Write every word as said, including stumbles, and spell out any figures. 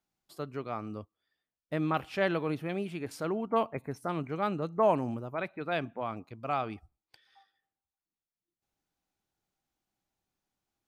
sta giocando. E Marcello con i suoi amici, che saluto, e che stanno giocando a Donum da parecchio tempo anche, bravi.